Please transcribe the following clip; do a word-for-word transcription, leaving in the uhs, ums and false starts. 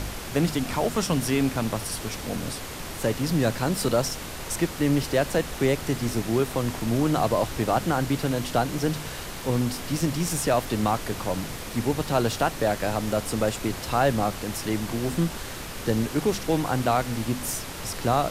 wenn ich den kaufe, schon sehen kann, was das für Strom ist? Seit diesem Jahr kannst du das. Es gibt nämlich derzeit Projekte, die sowohl von Kommunen, aber auch privaten Anbietern entstanden sind. Und die sind dieses Jahr auf den Markt gekommen. Die Wuppertaler Stadtwerke haben da zum Beispiel Talmarkt ins Leben gerufen. Denn Ökostromanlagen, die gibt es, ist klar,